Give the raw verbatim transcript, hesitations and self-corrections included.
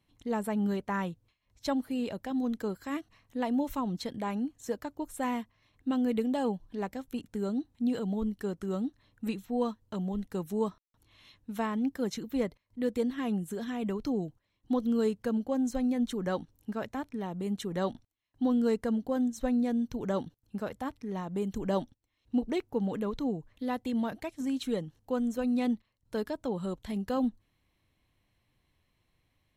là giành người tài, trong khi ở các môn cờ khác lại mô phỏng trận đánh giữa các quốc gia, mà người đứng đầu là các vị tướng như ở môn cờ tướng, vị vua ở môn cờ vua. Ván cờ chữ Việt được tiến hành giữa hai đấu thủ, một người cầm quân doanh nhân chủ động, gọi tắt là bên chủ động, một người cầm quân doanh nhân thụ động, gọi tắt là bên thụ động. Mục đích của mỗi đấu thủ là tìm mọi cách di chuyển quân doanh nhân tới các tổ hợp thành công.